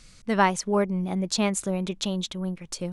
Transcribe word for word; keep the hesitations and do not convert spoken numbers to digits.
The Vice Warden and the Chancellor interchanged a wink or two.